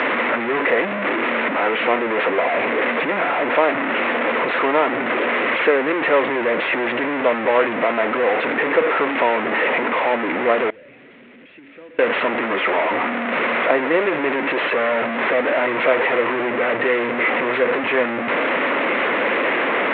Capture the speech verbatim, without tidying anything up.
Are you okay? I responded with a lie. Yeah, I'm fine. What's going on? Sarah then tells me that she was getting bombarded by my girl to pick up her phone and call me right away. She felt that something was wrong. I then admitted to Sarah that I in fact had a really bad day and was at the gym